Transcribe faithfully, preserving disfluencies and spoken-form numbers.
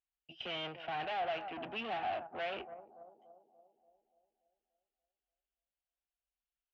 you can find out, like through the Beehive, right?